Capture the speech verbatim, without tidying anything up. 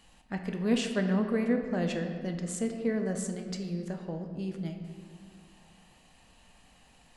I could wish for no greater pleasure than to sit here listening to you the whole evening.